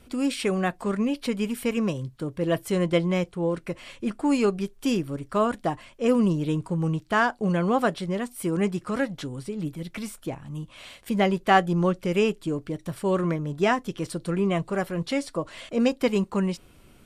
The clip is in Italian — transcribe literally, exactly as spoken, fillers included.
costituisce una cornice di riferimento per l'azione del network, il cui obiettivo, ricorda, è unire in comunità una nuova generazione di coraggiosi leader cristiani. Finalità di molte reti o piattaforme mediatiche, sottolinea ancora Francesco, è mettere in connessione